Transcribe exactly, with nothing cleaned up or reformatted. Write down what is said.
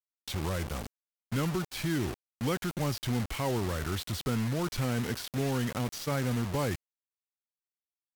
to ride them. Number two. Electric wants to empower riders to spend more time exploring outside on their bike.